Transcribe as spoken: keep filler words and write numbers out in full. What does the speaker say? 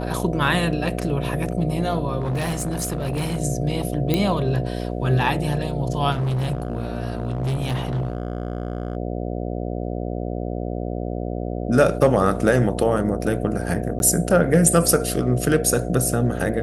اخد معايا الاكل والحاجات من هنا و- واجهز نفسي ابقى جاهز مية في المية، ولا ولا عادي هلاقي مطاعم هناك و- والدنيا حلوة؟ لا طبعا هتلاقي مطاعم وهتلاقي كل حاجة، بس انت جهز نفسك في في لبسك بس أهم حاجة.